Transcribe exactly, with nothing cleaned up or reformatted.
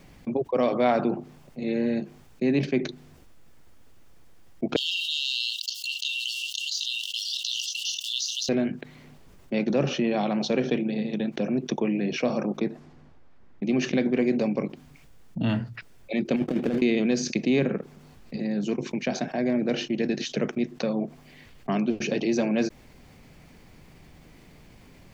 بكرة بعده. إيه، هي دي الفكرة. مثلا ما يقدرش على مصاريف ال- الإنترنت كل شهر وكده. دي مشكلة كبيرة جدا برضه. مم. يعني أنت ممكن تلاقي ناس كتير إيه، ظروفهم مش أحسن حاجة، ما يقدرش يجدد اشتراك نت أو ما عندوش أجهزة مناسبة.